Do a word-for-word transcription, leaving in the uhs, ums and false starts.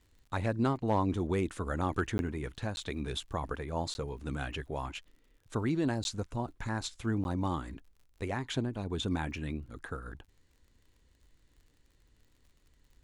I had not long to wait for an opportunity of testing this property also of the magic watch, for even as the thought passed through my mind, the accident I was imagining occurred.